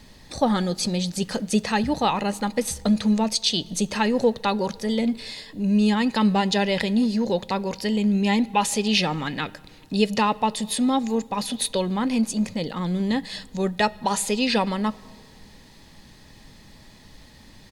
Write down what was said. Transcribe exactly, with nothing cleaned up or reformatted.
Խոհանոցի մեջ ձիթայուղը առանձնապես ընդունված չի, ձիթայուղ օգտագործել են միայն կամ բանջարեղենի յուղ օգտագործել են միայն պասերի ժամանակ։ Եվ դա ապացուցում է, որ պասուց տոլման հենց ինքն էլ անունը, որ դա պասերի ժամանակ